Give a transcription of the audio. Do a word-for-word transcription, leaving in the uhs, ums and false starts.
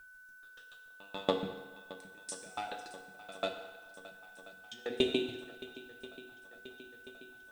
Um, it's got uh, Jenny.